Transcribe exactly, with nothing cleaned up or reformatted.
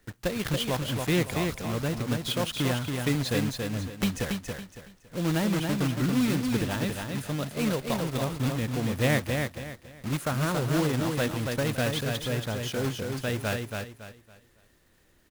tegenslag en veerkracht. En dat deed ik met Saskia, Vincent en Pieter. Ondernemers met een bloeiend bedrijf die van de ene op de andere dag niet meer konden werken. Die verhalen hoor je in aflevering twee vijf zes, twee vijf zeven, twee vijf vijf.